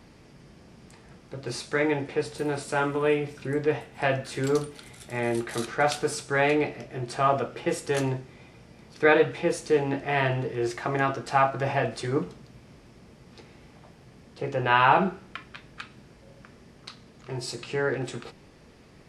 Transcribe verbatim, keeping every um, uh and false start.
Put the spring and piston assembly through the head tube and compress the spring until the piston, threaded piston end is coming out the top of the head tube. Take the knob and secure it into place.